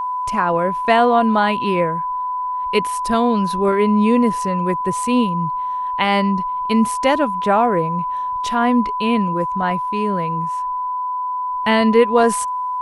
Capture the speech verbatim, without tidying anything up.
tower fell on my ear. Its tones were in unison with the scene, and, instead of jarring, chimed in with my feelings. And it was